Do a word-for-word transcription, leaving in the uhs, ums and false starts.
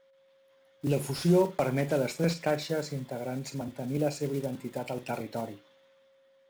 La fusió permet a les tres caixes integrants mantenir la seva identitat al territori.